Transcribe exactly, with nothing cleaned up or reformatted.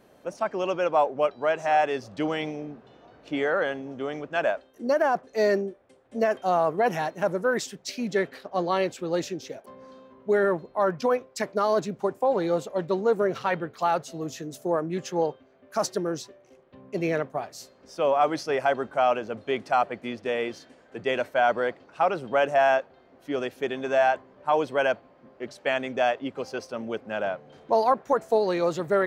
Let's talk a little bit about what Red Hat is doing here and doing with NetApp. NetApp and Net, uh, Red Hat have a very strategic alliance relationship where our joint technology portfolios are delivering hybrid cloud solutions for our mutual customers in the enterprise. So obviously hybrid cloud is a big topic these days, the data fabric. How does Red Hat feel they fit into that? How is Red Hat expanding that ecosystem with NetApp? Well, our portfolios are very